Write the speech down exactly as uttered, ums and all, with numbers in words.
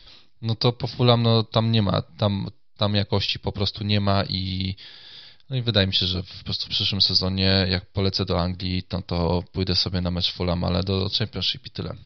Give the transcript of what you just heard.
no to po Fulham, no tam nie ma, tam, tam jakości po prostu nie ma i no i wydaje mi się, że po prostu w przyszłym sezonie, jak polecę do Anglii, no to pójdę sobie na mecz Fulham, ale do Championship i tyle.